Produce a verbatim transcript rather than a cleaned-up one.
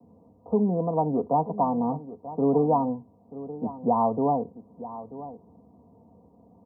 พรุ่งนี้มันวันหยุดราชการนะรู้หรือยังรู้หรือยังยาวด้วยยาวด้วย